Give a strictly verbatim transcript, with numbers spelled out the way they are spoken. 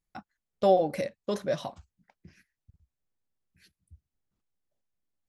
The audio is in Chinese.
都 OK， 都特别好。